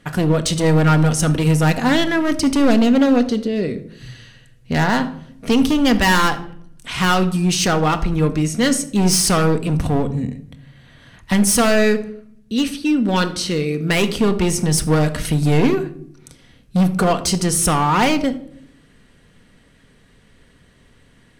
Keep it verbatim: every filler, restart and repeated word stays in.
exactly what to do, and I'm not somebody who's like, I don't know what to do. I never know what to do. Yeah. Thinking about how you show up in your business is so important. And so if you want to make your business work for you, you've got to decide